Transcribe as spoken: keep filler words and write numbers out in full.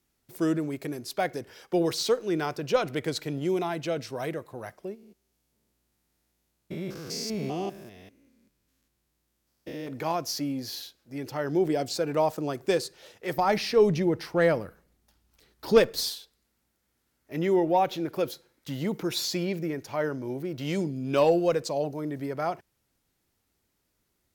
fruit and we can inspect it, but we're certainly not to judge, because can you and I judge right or correctly? And God sees the entire movie. I've said it often like this. If I showed you a trailer, clips, and you were watching the clips, do you perceive the entire movie? Do you know what it's all going to be about?